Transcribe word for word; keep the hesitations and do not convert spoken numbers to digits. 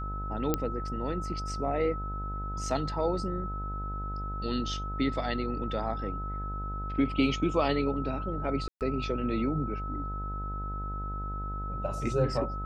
Hannover sechsundneunzig zwei, Sandhausen und Spielvereinigung Unterhaching. Spiel, gegen Spielvereinigung Unterhaching habe ich tatsächlich schon in der Jugend gespielt. Und das ist ja krass.